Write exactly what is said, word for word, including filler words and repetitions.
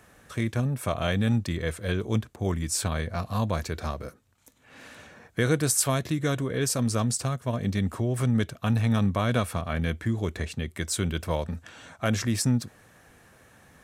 Tretern, Vereinen, D F L und Polizei erarbeitet habe. Während des Zweitligaduells am Samstag war in den Kurven mit Anhängern beider Vereine Pyrotechnik gezündet worden. Anschließend